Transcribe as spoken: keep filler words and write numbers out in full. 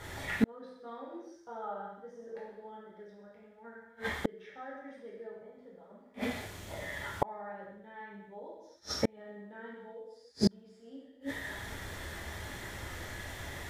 Most phones, uh, this is an old one, it doesn't work anymore. The chargers that go into them are nine volts and nine volts D C.